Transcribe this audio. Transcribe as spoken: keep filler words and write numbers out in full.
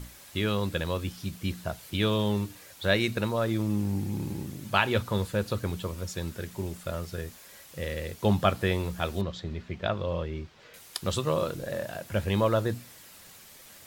tenemos digitización, o sea, ahí tenemos ahí un, varios conceptos que muchas veces se entrecruzan, se eh, comparten algunos significados y nosotros eh, preferimos hablar de